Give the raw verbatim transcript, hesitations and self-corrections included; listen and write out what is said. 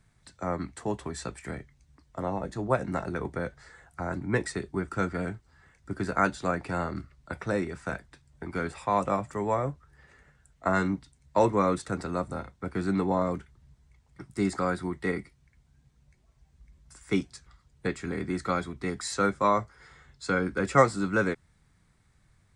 um, tortoise substrate, and I like to wet that a little bit and mix it with cocoa because it adds like um, a clay effect and goes hard after a while. And old wilds tend to love that because in the wild, these guys will dig feet, literally. These guys will dig so far, so their chances of living